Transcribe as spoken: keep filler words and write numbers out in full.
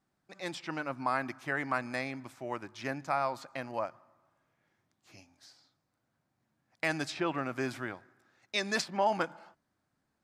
instrument of mine to carry my name before the Gentiles and what? Kings. And the children of Israel. In this moment,